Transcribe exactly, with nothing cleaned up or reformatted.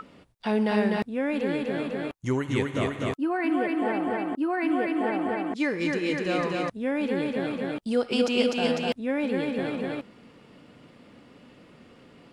Oh no, oh, no. You're an idiot. You're an idiot. You're an idiot. You're an idiot. You're an idiot. You're an idiot. You're an idiot. You're an idiot.